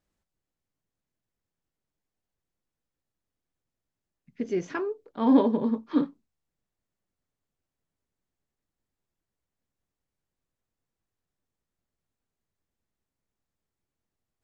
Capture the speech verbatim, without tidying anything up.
그지? 삼? 어.